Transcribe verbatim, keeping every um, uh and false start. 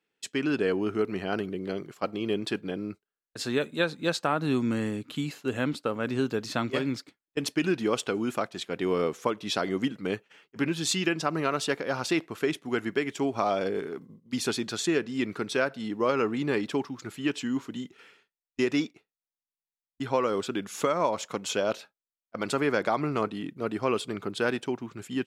spillede, da jeg ude og hørte dem i Herning dengang, fra den ene ende til den anden. Altså, jeg, jeg, jeg startede jo med Keith the Hamster, hvad de hed, da de sang på ja, engelsk. Den spillede de også derude faktisk, og det var folk, de sang jo vildt med. Jeg bliver nødt til at sige i den sammenhæng, Anders, jeg, jeg har set på Facebook, at vi begge to har øh, vist os interesseret i en koncert i Royal Arena i to tusind fireogtyve, fordi D R D, de holder jo sådan en fyrre-års koncert. Er man så ved at være gammel, når de, når de holder sådan en koncert i to tusind fireogtyve?